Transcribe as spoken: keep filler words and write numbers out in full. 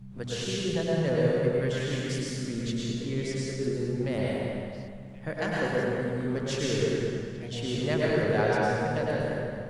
But she did not know if her shrieks reached the ears of the blue man. Her appetite grew mature, and she would never go back to her feather.